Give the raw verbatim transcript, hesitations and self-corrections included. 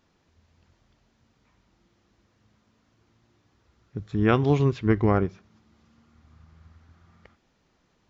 Это я должен тебе говорить?